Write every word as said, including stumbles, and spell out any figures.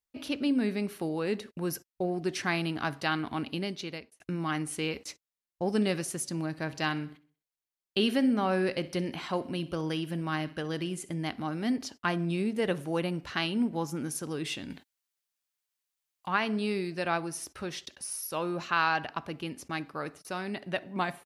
What kept me moving forward was all the training I've done on energetics, mindset, all the nervous system work I've done. Even though it didn't help me believe in my abilities in that moment, I knew that avoiding pain wasn't the solution. I knew that I was pushed so hard up against my growth zone that my